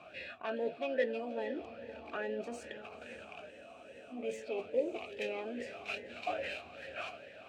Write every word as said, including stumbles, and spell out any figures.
I'm opening the new one. I'm just this table and